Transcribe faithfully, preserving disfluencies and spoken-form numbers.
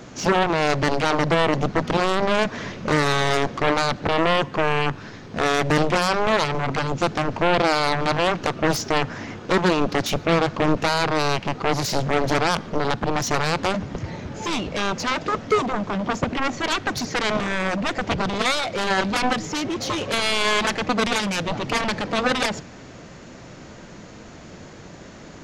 del Gallo d'Oro di Petriano eh, con la Proloco eh, del Gallo. Hanno organizzato ancora una volta questo evento. Ci puoi raccontare che cosa si svolgerà nella prima serata? Sì, eh, ciao a tutti. Dunque in questa prima serata ci saranno due categorie, eh, gli under sedici e la categoria inediti, che è una categoria